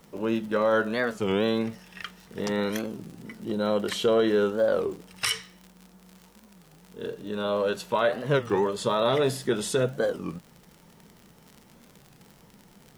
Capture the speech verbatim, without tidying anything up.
weed guard and everything, and you know, to show you that it, you know, it's fighting hook over the side. I'm just gonna set that